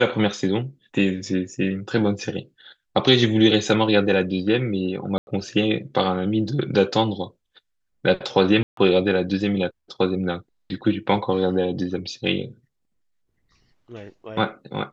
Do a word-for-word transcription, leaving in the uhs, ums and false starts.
la première saison. C'était, c'est, c'est une très bonne série. Après, j'ai voulu récemment regarder la deuxième, mais on m'a conseillé par un ami de, d'attendre la troisième pour regarder la deuxième et la troisième là. Du coup, j'ai pas encore regardé la deuxième série. Ouais, ouais. Ouais, ouais.